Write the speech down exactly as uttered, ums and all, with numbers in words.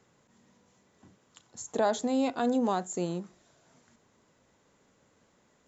страшные анимации